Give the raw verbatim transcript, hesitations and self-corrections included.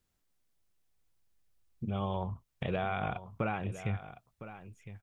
No, era No, Francia. era Francia.